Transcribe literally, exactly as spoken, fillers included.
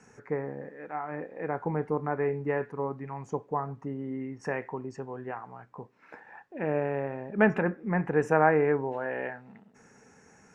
perché era, era come tornare indietro di non so quanti secoli, se vogliamo, ecco. Eh, mentre, mentre Sarajevo è,